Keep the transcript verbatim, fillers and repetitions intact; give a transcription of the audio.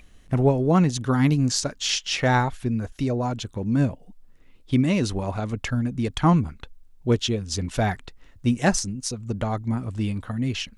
And while one is grinding such chaff in the theological mill, he may as well have a turn at the atonement, which is, in fact, the essence of the dogma of the Incarnation.